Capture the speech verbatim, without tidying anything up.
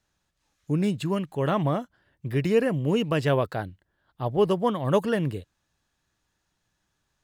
ᱩᱱᱤ ᱡᱩᱣᱟᱹᱱ ᱠᱚᱲᱟ ᱢᱟ ᱜᱟᱹᱰᱭᱟᱹ ᱨᱮ ᱢᱩᱸᱭ ᱵᱟᱡᱟᱣ ᱟᱠᱟᱱ ᱾ ᱟᱵᱚ ᱫᱚᱵᱚᱱ ᱚᱰᱚᱠ ᱞᱮᱱ ᱜᱮ ᱾